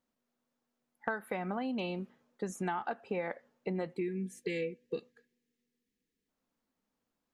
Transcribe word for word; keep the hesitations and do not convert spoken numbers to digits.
Her family name does not appear in the Domesday Book.